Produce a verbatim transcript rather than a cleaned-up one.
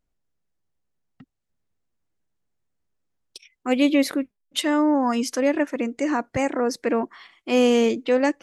Oye, yo he escuchado historias referentes a perros, pero eh, yo la